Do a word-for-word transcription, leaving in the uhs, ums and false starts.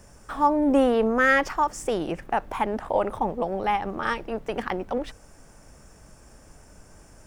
ห้องดีมากชอบสีแบบแพนโทนของโรงแรมมากจริงๆค่ะนี่ต้อง